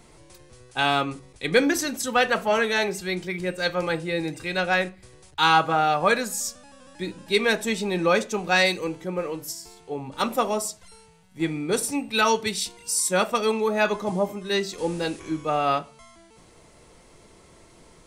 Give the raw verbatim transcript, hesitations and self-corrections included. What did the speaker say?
Ähm, ich bin ein bisschen zu weit nach vorne gegangen, deswegen klicke ich jetzt einfach mal hier in den Trainer rein. Aber heute ist, gehen wir natürlich in den Leuchtturm rein und kümmern uns um Ampharos. Wir müssen, glaube ich, Surfer irgendwo herbekommen, hoffentlich, um dann über